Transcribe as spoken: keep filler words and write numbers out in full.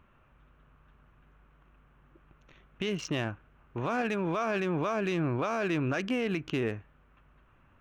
Песня «Валим, валим, валим, валим на гелике».